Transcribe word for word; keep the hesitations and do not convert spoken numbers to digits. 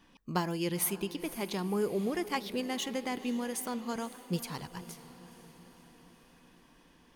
برای رسیدگی به تجمع امور تکمیل نشده در بیمارستان‌ها را می‌طلبد.